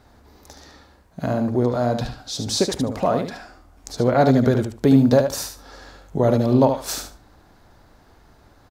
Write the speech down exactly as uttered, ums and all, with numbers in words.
And we'll add some six mil plate. So we're adding a bit of beam depth, we're adding a lot of